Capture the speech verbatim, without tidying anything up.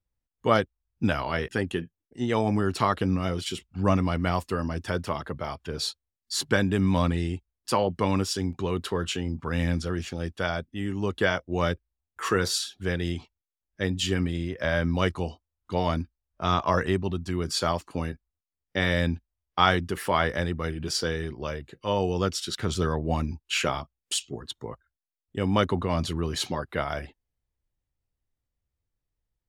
But no, I think it, you know, when we were talking, I was just running my mouth during my TED Talk about this, spending money. It's all bonusing, blowtorching brands, everything like that. You look at what Chris, Vinny, and Jimmy and Michael Gone uh, are able to do at South Point. And I defy anybody to say like, oh, well, that's just because they're a one shop sports book. You know, Michael Gaughan's a really smart guy.